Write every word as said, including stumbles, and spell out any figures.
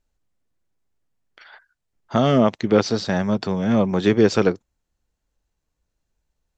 हाँ, आपकी बात से सहमत हूँ मैं, और मुझे भी ऐसा लगता